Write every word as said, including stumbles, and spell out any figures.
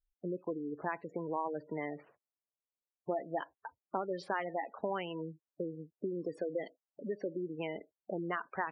iniquity, practicing lawlessness. But the other side of that coin is being disobedient, disobedient and not practicing